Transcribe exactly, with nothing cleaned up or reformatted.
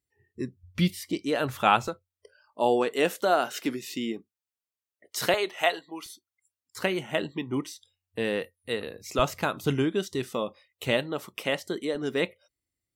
bitske æren fra sig. Og efter, skal vi sige, tre og et halvt mus, tre og et halvt minuts øh, øh, slåskamp, så lykkedes det for katten at få kastet ærenet væk.